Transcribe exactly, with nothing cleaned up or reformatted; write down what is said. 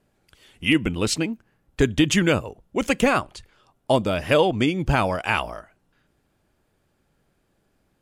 You've been listening to Did You Know with The Count on the Hell Ming Power Hour.